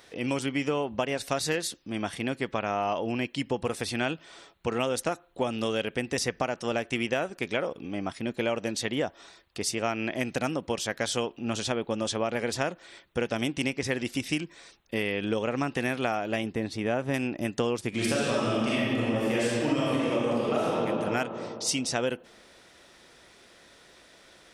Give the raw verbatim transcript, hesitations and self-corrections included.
Hemos vivido varias fases, me imagino que para un equipo profesional, por un lado está cuando de repente se para toda la actividad, que claro, me imagino que la orden sería que sigan entrenando por si acaso no se sabe cuándo se va a regresar, pero también tiene que ser difícil eh, lograr mantener la, la intensidad en, en todos los ciclistas cuando no tienen, como decías, un objetivo a corto plazo, que entrenar sin saber